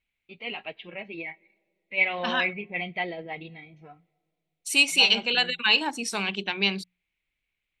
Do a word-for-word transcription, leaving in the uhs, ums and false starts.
Y te la apachurras y ya. Pero Ajá. es diferente a las de harina, eso. Sí, sí, es que las de Imagínate. maíz así son aquí también.